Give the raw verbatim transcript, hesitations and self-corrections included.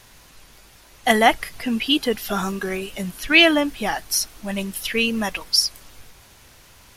Elek competed for Hungary in three Olympiads, winning three medals.